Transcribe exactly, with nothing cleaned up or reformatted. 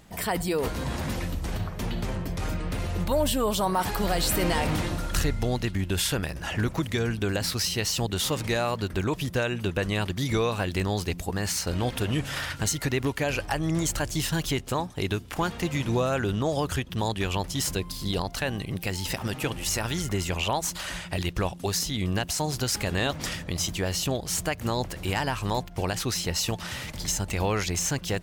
Radio. Bonjour Jean-Marc Courage-Sénac. Très bon début de semaine. Le coup de gueule de l'association de sauvegarde de l'hôpital de Bagnères de Bigorre. Elle dénonce des promesses non tenues ainsi que des blocages administratifs inquiétants et de pointer du doigt le non-recrutement d'urgentistes qui entraîne une quasi-fermeture du service des urgences. Elle déplore aussi une absence de scanner, une situation stagnante et alarmante pour l'association qui s'interroge et s'inquiète